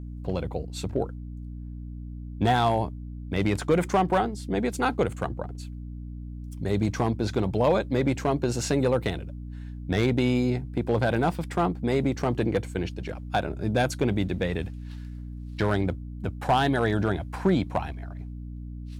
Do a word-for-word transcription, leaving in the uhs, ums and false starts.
political support. Now, maybe it's good if Trump runs, maybe it's not good if Trump runs. Maybe Trump is going to blow it, maybe Trump is a singular candidate. Maybe people have had enough of Trump, maybe Trump didn't get to finish the job. I don't know. That's going to be debated during the, the primary or during a pre-primary.